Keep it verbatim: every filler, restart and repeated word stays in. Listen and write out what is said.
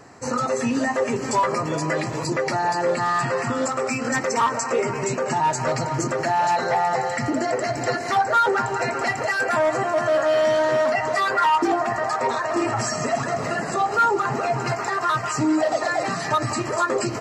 के पड़ल नहीं भूताला लकी राजा के देखा तो दुताला देख के सोना लगे बेटा रो सोना लगे बेटा छुए पंछी पंछी